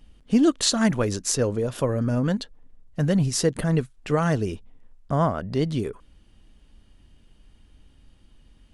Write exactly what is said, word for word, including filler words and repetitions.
He looked sideways at Sylvia for a moment, and then he said kind of dryly, "Ah, did you?"